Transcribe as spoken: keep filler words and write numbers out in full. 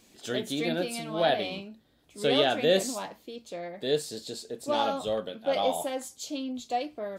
Drinking, it's drinking and it's and wetting. So Real yeah, this feature. This is just, it's well, not absorbent at all. But it says change diaper